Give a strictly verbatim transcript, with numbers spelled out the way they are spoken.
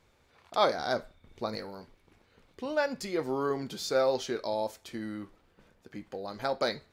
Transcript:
Oh yeah, I have plenty of room. Plenty of room to sell shit off to the people I'm helping.